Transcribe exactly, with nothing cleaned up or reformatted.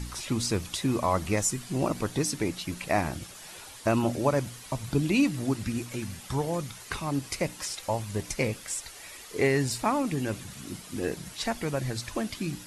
exclusive to our guests. If you want to participate, you can. Um, what I, I believe would be a broad context of the text is found in a, a chapter that has twenty